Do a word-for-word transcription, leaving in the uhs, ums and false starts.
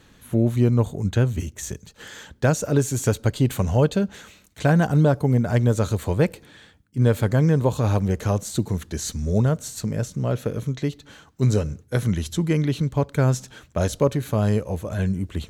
wo wir noch unterwegs sind. Das alles ist das Paket von heute. Kleine Anmerkung in eigener Sache vorweg. In der vergangenen Woche haben wir Karls Zukunft des Monats zum ersten Mal veröffentlicht, unseren öffentlich zugänglichen Podcast bei Spotify, auf allen üblichen